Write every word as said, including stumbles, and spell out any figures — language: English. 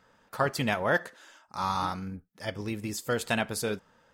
Cartoon Network. Um, I believe these first ten episodes